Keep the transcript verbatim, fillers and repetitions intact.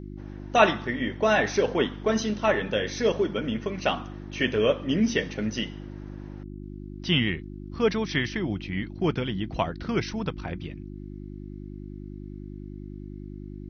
大力培育关爱社会、关心他人的社会文明风尚，取得明显成绩。近日，贺州市税务局获得了一块特殊的牌匾。